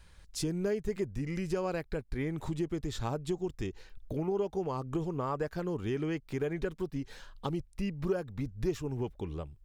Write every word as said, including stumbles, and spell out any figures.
চেন্নাই থেকে দিল্লি যাওয়ার একটা ট্রেন খুঁজে পেতে সাহায্য করতে কোনোরকম আগ্রহ না দেখানো রেলওয়ে কেরানিটার প্রতি আমি তীব্র এক বিদ্বেষ অনুভব করলাম।